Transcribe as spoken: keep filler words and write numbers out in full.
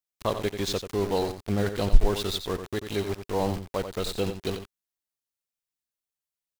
public disapproval, American forces were quickly withdrawn by President Bill